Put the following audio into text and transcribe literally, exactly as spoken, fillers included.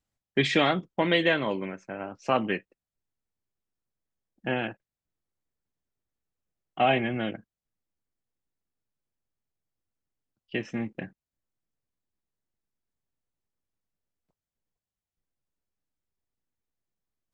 Ve şu an komedyen oldu mesela. Sabret. Evet. Aynen öyle. Kesinlikle.